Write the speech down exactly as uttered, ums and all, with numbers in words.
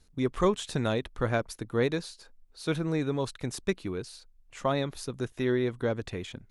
We approach tonight perhaps the greatest, certainly the most conspicuous, triumphs of the theory of gravitation.